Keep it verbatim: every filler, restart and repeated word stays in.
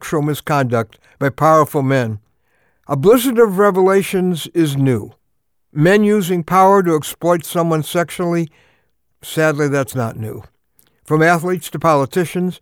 sexual misconduct by powerful men. A blizzard of revelations is new. Men using power to exploit someone sexually, sadly, that's not new. From athletes to politicians,